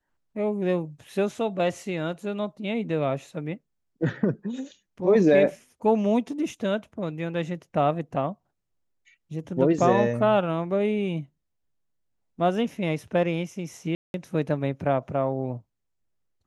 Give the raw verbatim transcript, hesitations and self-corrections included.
Eu, eu, se eu soubesse antes, eu não tinha ido, eu acho, sabia? Pois Porque é, ficou muito distante, pô, de onde a gente tava e tal. A gente andou pois pra um é. caramba e. Mas enfim, a experiência em si, a gente foi também pra, pra o